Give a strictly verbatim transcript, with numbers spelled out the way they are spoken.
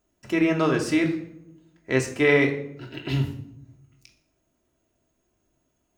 queriendo decir es que